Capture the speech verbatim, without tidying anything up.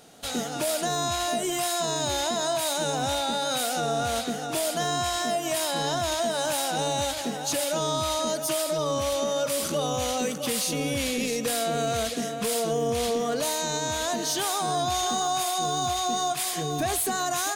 মোনাইয়া মোনাইয়া چرا تو رو رو خاک کشیدن بلند شو پسرم